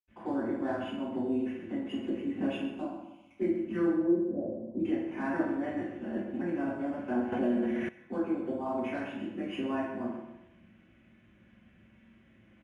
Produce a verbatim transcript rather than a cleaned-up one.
core irrational beliefs in just a few sessions. So it's your will to get pattern limits. It's learning how to manifest and working with the law of attraction just makes your life more